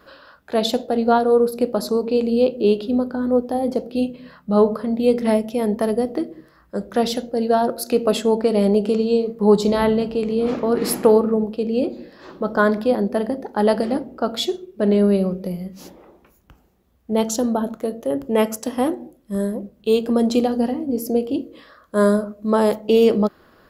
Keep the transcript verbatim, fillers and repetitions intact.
कृषक परिवार और उसके पशुओं के लिए एक ही मकान होता है, जबकि बहुखंडीय गृह के अंतर्गत कृषक परिवार उसके पशुओं के रहने के लिए, भोजनालय के लिए और स्टोर रूम के लिए मकान के अंतर्गत अलग अलग कक्ष बने हुए होते हैं। नेक्स्ट हम बात करते हैं, नेक्स्ट है एक मंजिला घर है, जिसमें कि